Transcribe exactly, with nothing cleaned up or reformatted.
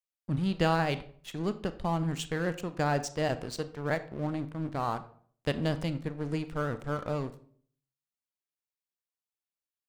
When he died, she looked upon her spiritual guide's death as a direct warning from God that nothing could relieve her of her oath.